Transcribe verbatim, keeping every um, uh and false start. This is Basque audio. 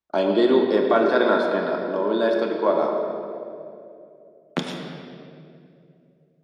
Aingeru epaltzaren azkena, nobela historikoa da.